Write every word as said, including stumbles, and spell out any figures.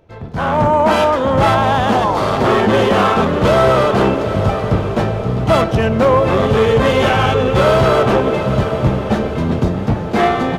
All right, baby, I love you. Don't you know, baby, I love you.